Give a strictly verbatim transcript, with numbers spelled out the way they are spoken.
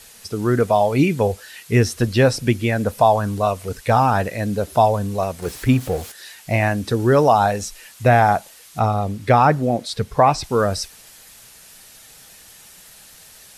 The root of all evil is to just begin to fall in love with God and to fall in love with people, and to realize that um, God wants to prosper us